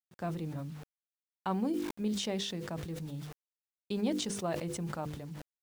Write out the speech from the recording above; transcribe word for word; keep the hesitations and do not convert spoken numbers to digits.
века времен. А мы — мельчайшие капли в ней. И нет числа этим каплям.